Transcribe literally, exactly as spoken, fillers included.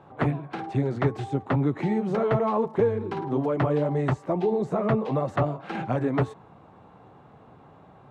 Кел, теңізге түсіп күнге күйіп загар алып кел. Дубай, Майами, Стамбулың саған ұнаса, әдемі